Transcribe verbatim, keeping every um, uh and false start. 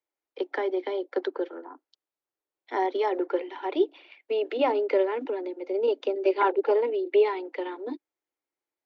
එකයි දෙකයි එකතු කරලා හරි අඩු කරලා හරි V B අයින් කරගන්න පුළුවන්. දැන් මෙතනදී එකෙන් දෙක අඩු කරලා V B අයින් කරාම